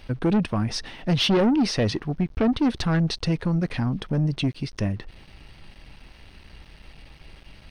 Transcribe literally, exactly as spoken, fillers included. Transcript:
good advice, and she only says it will be plenty of time to take on the Count when the Duke is dead.